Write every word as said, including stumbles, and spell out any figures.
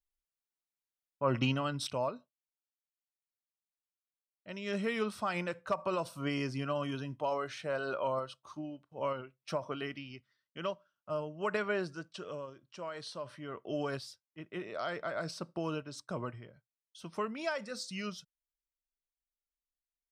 called Deno install. And you, here you'll find a couple of ways, you know, using PowerShell or Scoop or Chocolatey, you know, uh, whatever is the ch uh, choice of your O S, it, it, I, I suppose it is covered here. So for me, I just use